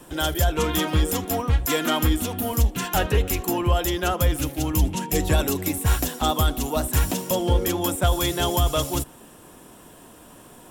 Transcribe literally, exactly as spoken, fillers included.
Na byaloli mwizukulu yena mwizukulu ate kikulu alina baizukulu ekyalo kisa abantu basa owomi wosa wena wabakusa